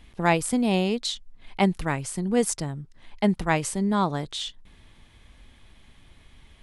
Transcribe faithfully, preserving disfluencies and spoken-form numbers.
thrice in age, and thrice in wisdom, and thrice in knowledge.